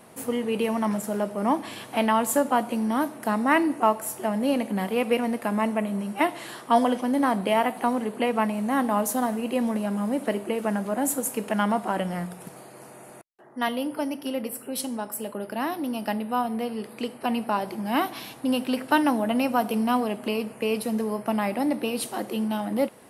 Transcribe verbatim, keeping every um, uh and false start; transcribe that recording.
Full வீடியோவும் நம்ம சொல்ல போகிறோம். அண்ட் ஆல்சோ பார்த்திங்கன்னா கமெண்ட் பாக்ஸில் வந்து எனக்கு நிறைய பேர் வந்து கமெண்ட் பண்ணியிருந்தீங்க. அவங்களுக்கு வந்து நான் டேரெக்டாகவும் ரிப்ளை பண்ணியிருந்தேன். அண்ட் ஆல்சோ நான் வீடியோ மூலியமாகவும் இப்போ ரிப்ளை பண்ண போகிறேன். ஸோ ஸ்கிப் பண்ணாமல் பாருங்கள். நான் லிங்க் வந்து கீழே டிஸ்கிரிப்ஷன் பாக்ஸில் கொடுக்குறேன். நீங்கள் கண்டிப்பாக வந்து கிளிக் பண்ணி பார்த்துங்க. நீங்கள் கிளிக் பண்ண உடனே பார்த்திங்கன்னா ஒரு ப்ளே பேஜ் வந்து ஓப்பன் ஆகிடும். அந்த பேஜ் பார்த்திங்கன்னா வந்து